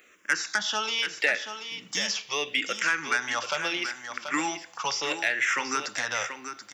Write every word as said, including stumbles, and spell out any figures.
Especially, Especially that this will be a time when your families grow closer and stronger together.